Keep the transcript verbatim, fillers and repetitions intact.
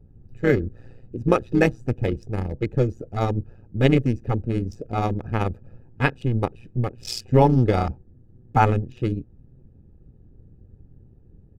true. It's much less the case now because um, many of these companies um, have actually much, much stronger balance sheet